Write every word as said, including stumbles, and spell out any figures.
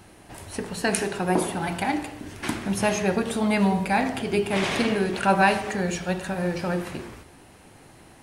C'est pour ça que je travaille sur un calque. Comme ça, je vais retourner mon calque et décalquer le travail que j'aurais fait.